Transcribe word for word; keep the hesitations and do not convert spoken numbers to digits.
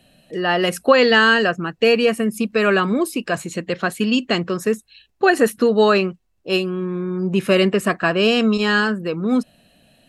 la, la escuela, las materias en sí, pero la música sí se te facilita. Entonces, pues estuvo en, en diferentes academias de música,